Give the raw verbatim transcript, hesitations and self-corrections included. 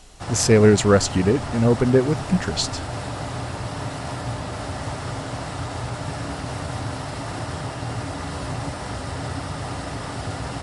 The sailors rescued it and opened it with interest.